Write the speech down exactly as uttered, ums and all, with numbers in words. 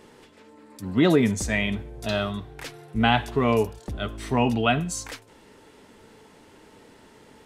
really insane um, macro uh, probe lens.